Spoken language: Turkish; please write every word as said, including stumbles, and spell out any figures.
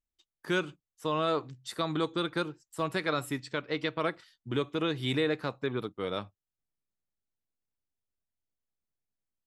Kır. Sonra çıkan blokları kır. Sonra tekrardan sil çıkart. Ek yaparak blokları hileyle katlayabiliyorduk böyle.